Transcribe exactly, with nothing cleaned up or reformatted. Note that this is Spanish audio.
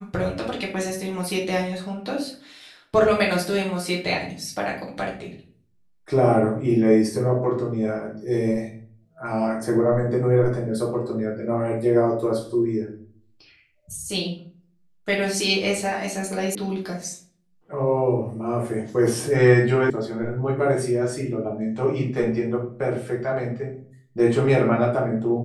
pronto, porque pues estuvimos siete años juntos, por lo menos tuvimos siete años para compartir. Claro, y le diste una oportunidad. Eh, ah, seguramente no hubiera tenido esa oportunidad de no haber llegado tú a tu vida. Sí, pero sí, esa, esa es la de Tulcas. Oh, Mafe, pues eh, yo en situaciones muy parecidas y lo lamento y te entiendo perfectamente. De hecho, mi hermana también tuvo